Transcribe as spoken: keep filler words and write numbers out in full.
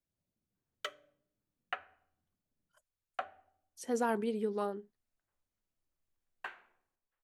Sezar bir yılan.